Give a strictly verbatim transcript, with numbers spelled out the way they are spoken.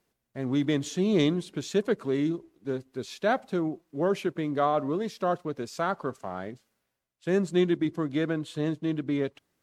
And we've been seeing specifically the, the step to worshiping God really starts with a sacrifice. Sins need to be forgiven. Sins need to be atoned.